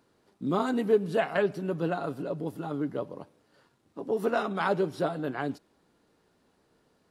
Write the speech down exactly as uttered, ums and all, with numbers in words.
ما نبي مزعلت إنه أبو فلان في قبره، أبو فلان ما عاد بسائل عنه.